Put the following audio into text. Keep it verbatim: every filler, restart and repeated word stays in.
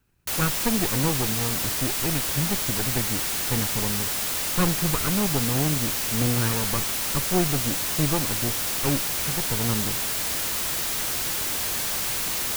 ꯆꯥꯛꯁꯪꯒꯤ ꯑꯅꯧꯕ ꯃꯑꯣꯡ ꯑꯁꯤ ꯑꯩꯅ ꯈꯟꯖꯈꯤꯕꯗꯨꯗꯒꯤ ꯍꯦꯟꯅ ꯐꯔꯝꯃꯤ꯫ ꯐꯪꯈꯤꯕ ꯑꯅꯧꯕ ꯃꯑꯣꯡꯒꯤ ꯅꯨꯡꯉꯥꯏꯔꯕ ꯑꯀꯣꯏꯕꯒꯤ ꯐꯤꯕꯝ ꯑꯗꯨ ꯑꯩ ꯊꯥꯒꯠꯇꯕ ꯉꯝꯗꯦ꯫